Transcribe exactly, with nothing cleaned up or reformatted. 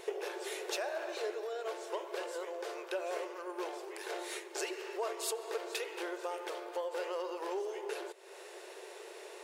Chariot went up from there on down the road. See what's so particular about the bumping of the road?